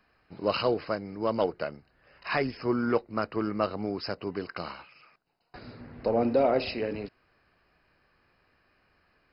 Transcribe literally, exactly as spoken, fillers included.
وخوفا وموتا، حيث اللقمة المغموسة بالقهر. طبعا داعش يعني